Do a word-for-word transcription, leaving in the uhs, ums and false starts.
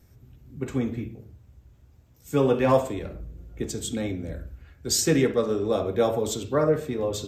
between people. Philadelphia gets its name there. The city of brotherly love. Adelphos is brother, Philos is